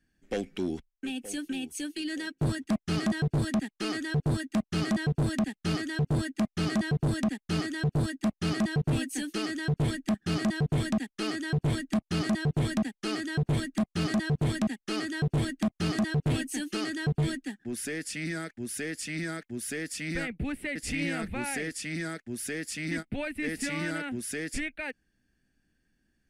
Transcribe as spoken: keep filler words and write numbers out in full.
Pautou. Mete seu, mete seu filho da puta, filho da puta, filho da puta, filho da puta, filho da puta, filho da puta, filho da puta, filho da puta, seu filho da puta, filho da puta, filho da puta, filho da puta, filho da puta, filho da puta, filho da puta, filho da puta, seu filho da puta. Bucetinha, bucetinha, bucetinha, vem bucetinha, vai, bucetinha, bucetinha, se posiciona, bucetinha, fica